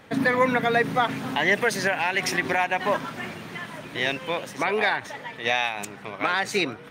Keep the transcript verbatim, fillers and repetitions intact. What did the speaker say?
Master Worm, naka-live pa. Ayan po si Sir Alex Librada po. Ayan po. Si Mangga. Ayan. Maasim.